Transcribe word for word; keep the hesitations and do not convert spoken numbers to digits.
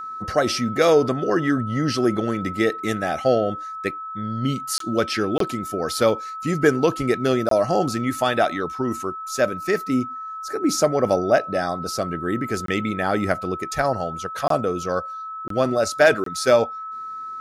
price you go, the more you're usually going to get in that home that meets what you're looking for. So if you've been looking at million dollar homes and you find out you're approved for seven fifty, it's going to be somewhat of a letdown to some degree, because maybe now you have to look at townhomes or condos or one less bedroom. So